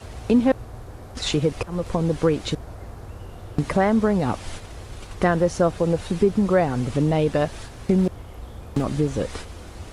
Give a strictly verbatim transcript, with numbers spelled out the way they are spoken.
In her she had come upon the breach and, clambering up, found herself on the forbidden ground of a neighbour whom she did not visit.